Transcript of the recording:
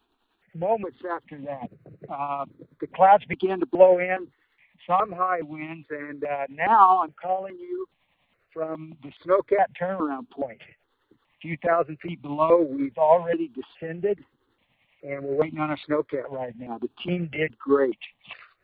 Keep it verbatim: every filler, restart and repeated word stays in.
moments after that, uh, the clouds began to blow in, some high winds, and uh, now I'm calling you from the Snowcat turnaround point. A few thousand feet below, we've already descended, and we're waiting on a snowcat right now. The team did great.